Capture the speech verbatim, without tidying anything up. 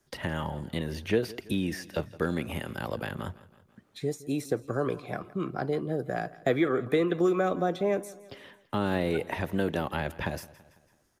town and is just east of Birmingham, Alabama. Just east of Birmingham. Hmm, I didn't know that. Have you ever been to Blue Mountain by chance? I have no doubt I have passed